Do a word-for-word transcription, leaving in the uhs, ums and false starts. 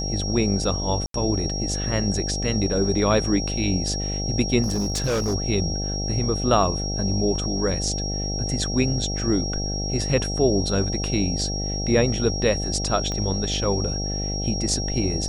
His wings are half folded, his hands extended over the ivory keys. He begins an eternal hymn, the hymn of love and immortal rest. But his wings droop, his head falls over the keys. The angel of death has touched him on the shoulder. He disappears